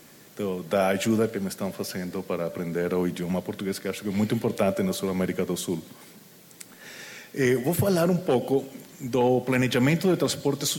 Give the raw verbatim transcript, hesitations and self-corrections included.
do, da ajuda que me estão fazendo para aprender o idioma português, que acho que é muito importante na Sul-América do Sul. Eu vou falar um pouco do planejamento de transporte